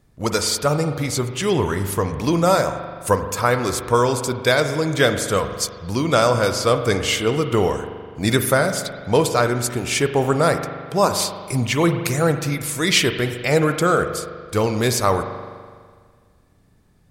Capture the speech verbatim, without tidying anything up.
With a stunning piece of jewelry from Blue Nile. From timeless pearls to dazzling gemstones, Blue Nile has something she'll adore. Need it fast? Most items can ship overnight. Plus, enjoy guaranteed free shipping and returns. Don't miss our